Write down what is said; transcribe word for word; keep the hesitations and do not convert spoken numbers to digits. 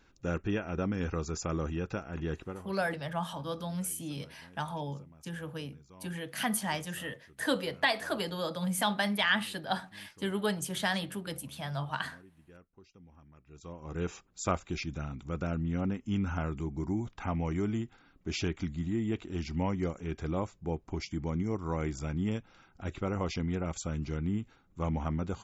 در پی عدم احراز صلاحیت علی اکبر cooler里面装好多东西，然后就是会就是看起来就是特别带特别多的东西，像搬家似的。就如果你去山里住个几天的话。پشت محمد رضا عارف صف کشیدند و در میان این هر دو گروه تمایلی به شکلگیری یک اجماع یا ائتلاف با پشتیبانی و رایزنی اکبر هاشمی رفسنجانی و محمد